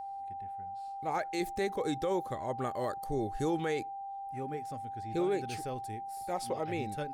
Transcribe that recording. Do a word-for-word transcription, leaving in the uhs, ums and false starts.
a difference. Like if they got Udoka, I'm like, all right, cool. He'll make. He'll make something because he's under the Celtics. That's what I mean.